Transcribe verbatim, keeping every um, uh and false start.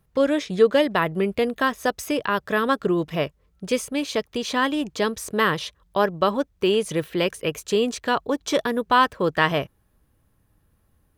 पुरुष युगल बैडमिंटन का सबसे आक्रामक रूप है, जिसमें शक्तिशाली जंप स्मैश और बहुत तेज़ रिफ़्लेक्स एक्सचेंज का उच्च अनुपात होता है।